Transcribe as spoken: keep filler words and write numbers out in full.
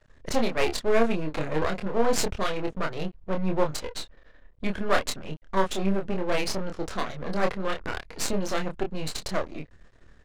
At any rate, wherever you go, I can always supply you with money when you want it. You can write to me after you have been away some little time, and I can write back as soon as I have good news to tell you.